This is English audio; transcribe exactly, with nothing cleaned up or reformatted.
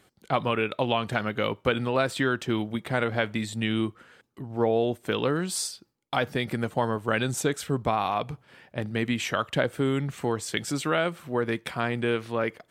outmoded a long time ago. But in the last year or two, we kind of have these new role fillers, I think, in the form of Ren and Six for Bob and maybe Shark Typhoon for Sphinx's Rev, where they kind of like,